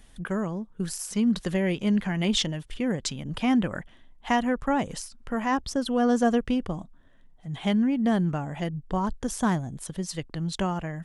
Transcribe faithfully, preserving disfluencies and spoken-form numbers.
girl, who seemed the very incarnation of purity and candor, had her price, perhaps as well as other people, and Henry Dunbar had bought the silence of his victim's daughter.